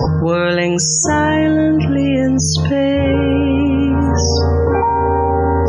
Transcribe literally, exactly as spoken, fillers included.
whirling silently in space.